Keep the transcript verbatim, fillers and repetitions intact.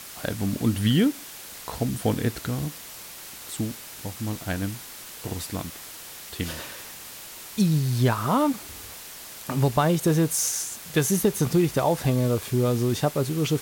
Album. Und wir kommen von Edgar zu nochmal einem Russland-Thema. Ja, wobei ich das jetzt, das ist jetzt natürlich der Aufhänger dafür. Also ich habe als Überschrift